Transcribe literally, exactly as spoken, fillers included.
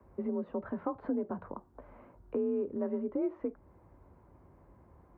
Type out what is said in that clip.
Les émotions très fortes, ce n'est pas toi. Et la vérité, c'est que